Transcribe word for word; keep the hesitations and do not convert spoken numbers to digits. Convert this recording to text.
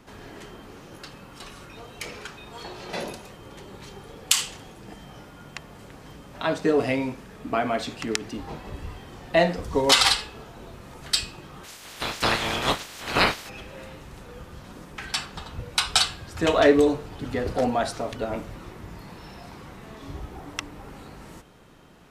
I'm still hanging by my security. And of course, still able to get all my stuff done.